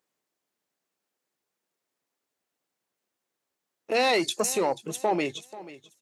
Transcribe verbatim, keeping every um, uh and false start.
É, e tipo assim, ó, principalmente.